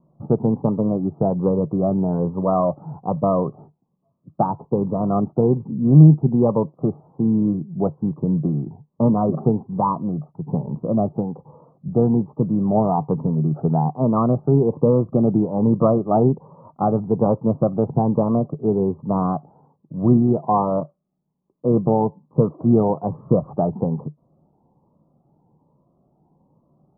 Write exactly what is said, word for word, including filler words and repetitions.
I think something that you said right at the end there as well about backstage and on stage, you need to be able to see what you can be. And I think that needs to change. And I think there needs to be more opportunity for that. And honestly, if there is going to be any bright light out of the darkness of this pandemic, it is that we are able to feel a shift, I think,